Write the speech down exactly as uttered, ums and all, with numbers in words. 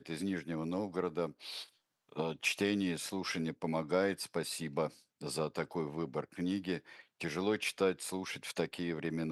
из Нижнего Новгорода. Чтение и слушание помогает. Спасибо за такой выбор книги. Тяжело читать, слушать в такие времена.